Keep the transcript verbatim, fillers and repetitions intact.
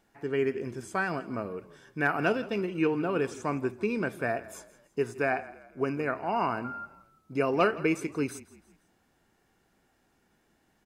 activated into silent mode. Now, another thing that you'll notice from the theme effects is that when they're on, the alert basically